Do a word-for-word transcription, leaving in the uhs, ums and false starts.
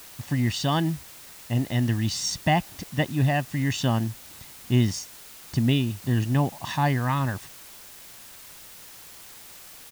for your son and, and the respect that you have for your son is, to me, there's no higher honor